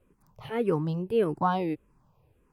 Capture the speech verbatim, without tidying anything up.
他有明定有关于